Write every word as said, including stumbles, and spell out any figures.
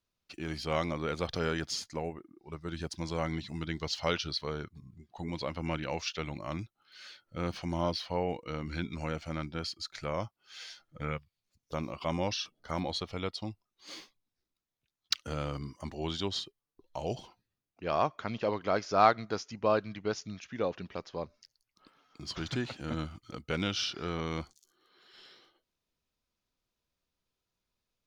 ehrlich sagen. Also er sagt da ja jetzt, glaube oder würde ich jetzt mal sagen, nicht unbedingt was Falsches, weil gucken wir uns einfach mal die Aufstellung an äh, vom H S V. Ähm, hinten Heuer Fernandes ist klar. Äh, dann Ramos kam aus der Verletzung. Ähm, Ambrosius auch. Ja, kann ich aber gleich sagen, dass die beiden die besten Spieler auf dem Platz waren. Das ist richtig. äh, Benesch äh,